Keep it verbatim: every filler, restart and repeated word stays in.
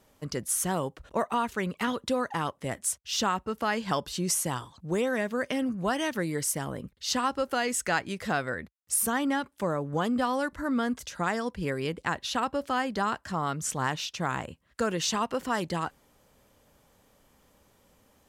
soap, or offering outdoor outfits, Shopify helps you sell. Wherever and whatever you're selling, Shopify's got you covered. Sign up for a one dollar per month trial period at shopify.com slash try. Go to shopify dot com.